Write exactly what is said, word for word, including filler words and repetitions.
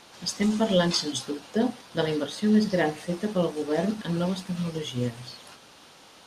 Estem parlant sens dubte de la inversió més gran feta pel govern en noves tecnologies.